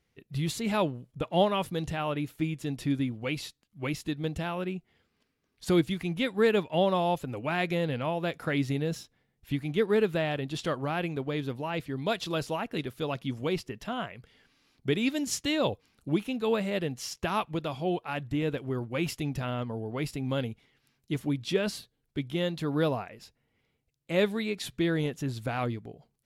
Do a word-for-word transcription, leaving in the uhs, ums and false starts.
Do you see how the on-off mentality feeds into the waste wasted mentality? So if you can get rid of on-off and the wagon and all that craziness, if you can get rid of that and just start riding the waves of life, you're much less likely to feel like you've wasted time. But even still, we can go ahead and stop with the whole idea that we're wasting time or we're wasting money if we just begin to realize every experience is valuable.